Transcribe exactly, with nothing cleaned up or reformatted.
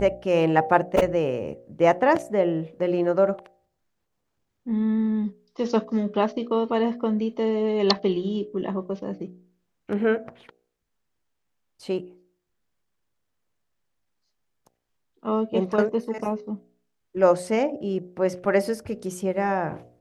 que en la parte de, de atrás del, del inodoro. Mm, sí, eso es como un clásico para escondite de las películas o cosas así. Ujú, sí. Oh, qué fuerte su Entonces, caso. lo sé y pues por eso es que quisiera